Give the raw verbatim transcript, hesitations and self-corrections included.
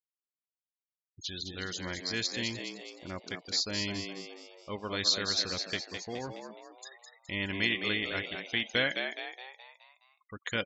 which is there's my existing, and I'll pick the same overlay surface that I picked before, and immediately I get feedback for cut